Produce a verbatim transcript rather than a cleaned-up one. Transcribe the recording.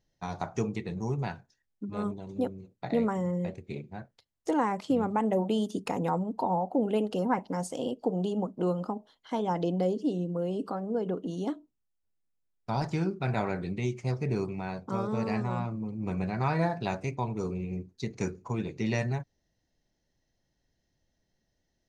à, tập trung trên đỉnh núi mà, nên, Vâng. Nhưng, nên nhưng phải mà phải thực hiện hết. tức là Ừ. khi mà ban đầu đi thì cả nhóm có cùng lên kế hoạch là sẽ cùng đi một đường không? Hay là đến đấy thì mới có người đổi ý á? Có chứ, ban đầu là định đi theo cái đường mà tôi tôi đã À, nói mình mình đã nói đó, là cái con đường trên từ Khôi Liệt đi lên đó.